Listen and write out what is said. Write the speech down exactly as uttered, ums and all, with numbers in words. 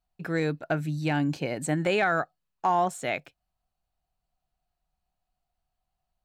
group of young kids, and they are all sick.